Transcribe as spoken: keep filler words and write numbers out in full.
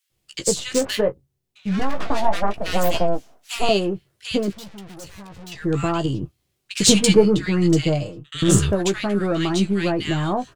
It's, it's just, just that your client wasn't like, hey, pay attention to what's happening to your body because you didn't during the day. And so we're trying to remind you right now